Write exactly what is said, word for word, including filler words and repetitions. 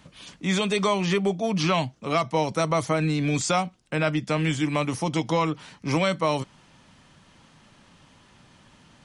Ils ont égorgé beaucoup de gens, rapporte Abafani Moussa, un habitant musulman de Fotokol, joint par